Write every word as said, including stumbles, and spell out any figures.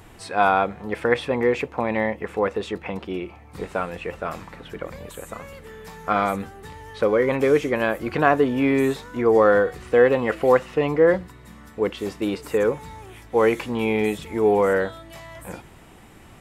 Um, your first finger is your pointer, your fourth is your pinky, your thumb is your thumb, because we don't use our thumbs. Um, so what you're going to do is you're going to, you can either use your third and your fourth finger, which is these two, or you can use your